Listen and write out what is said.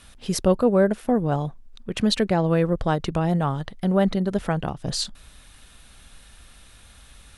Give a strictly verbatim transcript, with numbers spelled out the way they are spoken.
He spoke a word of farewell, which Mister Galloway replied to by a nod, and went into the front office.